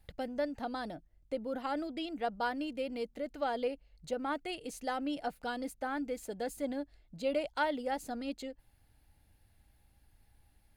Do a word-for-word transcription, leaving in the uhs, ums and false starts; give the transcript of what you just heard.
ठपंदन थमां न ते बुरहानुद्दीन रब्बानी दे नेतृत्व आह्‌ले जमात ए इस्लामी अफगानिस्तान दे सदस्य न जेह्‌ड़े हालिया समें च